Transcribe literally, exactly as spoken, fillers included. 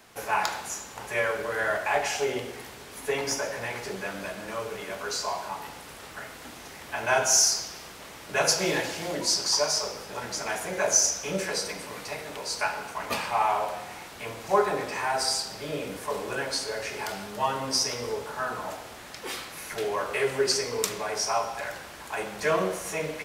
fact there were actually things that connected them that nobody ever saw coming. Right? And that's, that's been a huge success of Linux, and I think that's interesting from a technical standpoint, how important it has been for Linux to actually have one single kernel for every single device out there. I don't think